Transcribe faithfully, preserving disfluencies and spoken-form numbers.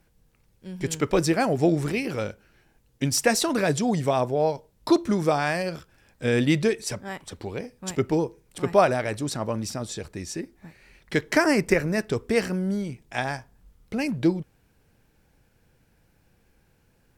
Mm-hmm. Que tu peux pas dire, hein, on va ouvrir euh, une station de radio où il va y avoir couple ouvert, euh, les deux... Ça, ouais. ça pourrait. Ouais. Tu peux pas, tu ouais. peux pas aller à la radio sans avoir une licence du C R T C. Ouais. Que quand Internet a permis à plein de doutes